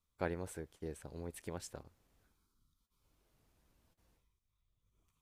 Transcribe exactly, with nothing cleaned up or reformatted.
かりますキリエさん、思いつきました？